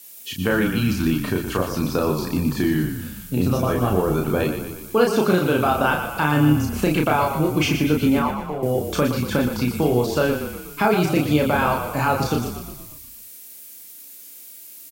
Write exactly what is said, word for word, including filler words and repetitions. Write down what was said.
very easily could thrust themselves into, into, into the, the core of the debate. Well, let's talk a little bit about that and think about what we should be looking out for twenty twenty-four. So how are you thinking about how the sort of